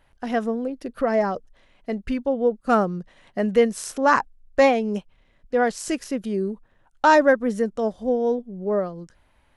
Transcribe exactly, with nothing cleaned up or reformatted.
I have only to cry out, and people will come, and then slap, bang. There are six of you. I represent the whole world.